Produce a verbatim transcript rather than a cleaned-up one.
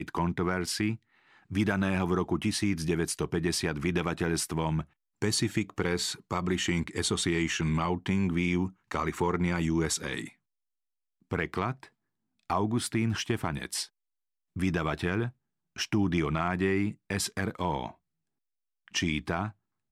Controversy, vydaného v roku tisícdeväťstopäťdesiat vydavateľstvom Pacific Press Publishing Association, Mountain View, Kalifornia, U S A. Preklad Augustín Štefanec. Vydavateľ Štúdio Nádej es er ó. Číta